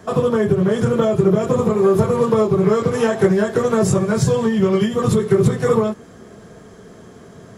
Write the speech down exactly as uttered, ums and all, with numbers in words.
Betere meteren, meteren, beteren, beteren, beteren, beteren, beteren, beteren, jekken, jekken, nessen, nessen, liegen, liegen, zwikkeren, zwikkeren.